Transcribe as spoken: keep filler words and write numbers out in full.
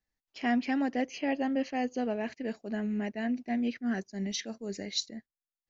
کم کم عادت کردم به فضا و وقتی به خودم اومدم دیدم یک ماه از دانشگاه گذشته.